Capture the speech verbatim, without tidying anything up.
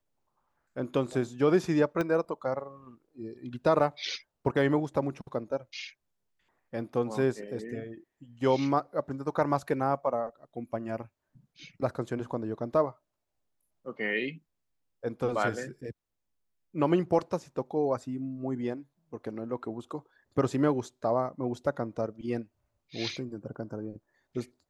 Entonces yo decidí aprender a tocar eh, guitarra porque a mí me gusta mucho cantar. Entonces okay. este, yo aprendí a tocar más que nada para acompañar las canciones cuando yo cantaba. Ok. Entonces, vale. eh, no me importa si toco así muy bien, porque no es lo que busco, pero sí me gustaba, me gusta cantar bien. Me gusta intentar cantar bien. Entonces,